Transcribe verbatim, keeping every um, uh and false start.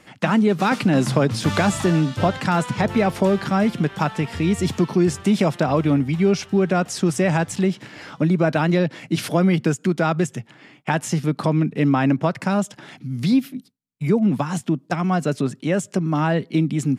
Daniel Wagner ist heute zu Gast im Podcast Happy Erfolgreich mit Patrick Ries. Ich begrüße dich auf der Audio- und Videospur dazu sehr herzlich. Und lieber Daniel, ich freue mich, dass du da bist. Herzlich willkommen in meinem Podcast. Wie jung warst du damals, als du das erste Mal in diesen